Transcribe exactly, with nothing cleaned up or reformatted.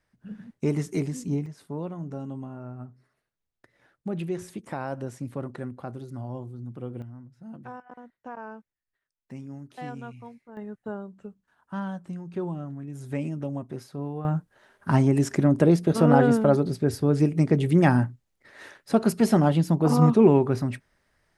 Eles, eles, e eles foram dando uma, uma diversificada, assim, foram criando quadros novos no programa, sabe? Ah, tá. Tem um É, eu não que. acompanho tanto. Ah, tem um que eu amo. Eles vendam uma pessoa, aí eles criam três personagens para Ah, as outras pessoas e ele tem que adivinhar. Só que os personagens são coisas muito ó, loucas, são tipo